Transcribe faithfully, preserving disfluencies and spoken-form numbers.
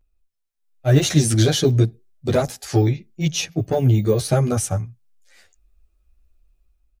A jeśli zgrzeszyłby brat twój, idź, upomnij go sam na sam.